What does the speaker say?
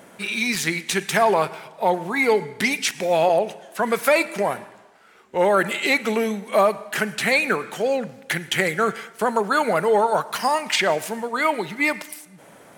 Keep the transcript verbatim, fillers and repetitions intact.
Easy to tell a, a real beach ball from a fake one, or an igloo uh, container, cold container from a real one, or, or a conch shell from a real one. You'd be